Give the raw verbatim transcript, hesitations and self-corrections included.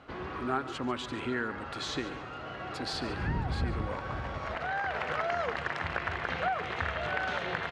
Not so much to hear, but to see, to see, to see the welcome.